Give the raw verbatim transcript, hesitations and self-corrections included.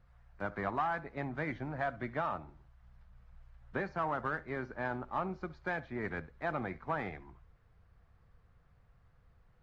that the Allied invasion had begun. This, however, is an unsubstantiated enemy claim.